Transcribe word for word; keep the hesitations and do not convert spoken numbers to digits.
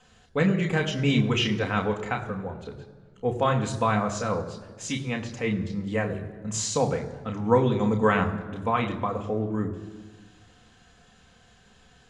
When would you catch me wishing to have what Catherine wanted? Or find us by ourselves, seeking entertainment and yelling, and sobbing, and rolling on the ground, divided by the whole room?